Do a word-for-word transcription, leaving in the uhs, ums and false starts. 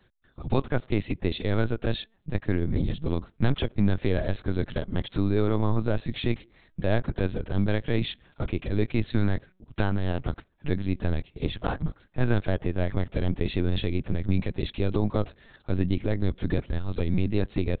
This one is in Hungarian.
A podcast készítés élvezetes, de körülményes dolog. Nem csak mindenféle eszközökre meg stúdióra van hozzá szükség, de elkötelezett emberekre is, akik előkészülnek, utána járnak, rögzítenek és vágnak. Ezen feltételek megteremtésében segítenek minket és kiadónkat, az egyik legnagyobb független hazai médiacéget,